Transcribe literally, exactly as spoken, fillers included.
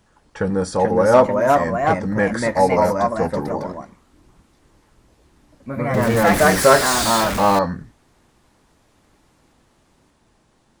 Turn this all the way up and put the mix all the way up to filter one. Moving on to effects. Um,